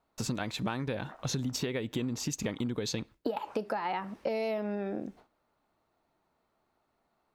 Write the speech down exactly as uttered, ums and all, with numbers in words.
så sådan et arrangement der, og så lige tjekker igen en sidste gang, inden du går i seng? Ja, det gør jeg. Øhm,